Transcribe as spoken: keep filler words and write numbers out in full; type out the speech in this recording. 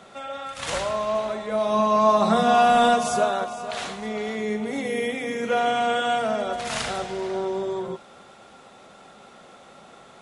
آیا حسن میمیرد ابو